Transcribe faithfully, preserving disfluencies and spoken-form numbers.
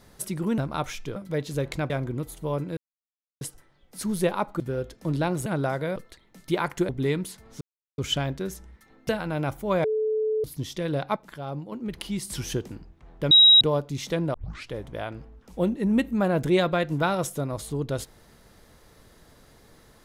die grüne am Absturz, welche seit knapp Jahren genutzt worden ist, zu sehr abgewirkt und langsam Anlage, die aktuellen Problems, so scheint es, an einer vorher genutzten Stelle abgraben und mit Kies zu schütten, damit dort die Ständer aufgestellt werden. Und inmitten meiner Dreharbeiten war es dann auch so, dass